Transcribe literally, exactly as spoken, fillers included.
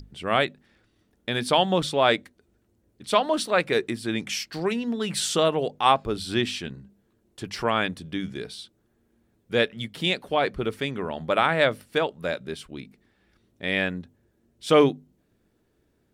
right? And it's almost like it's almost like a, it's an extremely subtle opposition to trying to do this that you can't quite put a finger on. But I have felt that this week. And so